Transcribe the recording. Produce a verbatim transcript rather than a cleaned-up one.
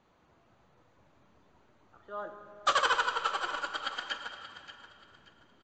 Action.